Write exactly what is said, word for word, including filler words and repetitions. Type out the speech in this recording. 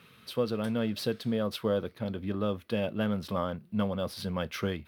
Was it? I know you've said to me elsewhere that kind of you loved uh, Lennon's line, "No one else is in my tree."